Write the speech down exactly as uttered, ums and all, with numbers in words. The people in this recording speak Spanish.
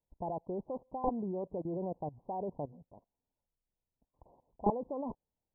para que esos cambios te ayuden a alcanzar esa meta. ¿Cuáles son las